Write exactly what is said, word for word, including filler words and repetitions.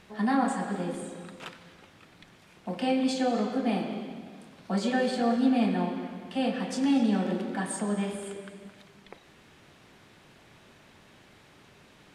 花は咲くです。お権利賞ろくめい、おじろい賞にめいの計はちめいによる合奏です。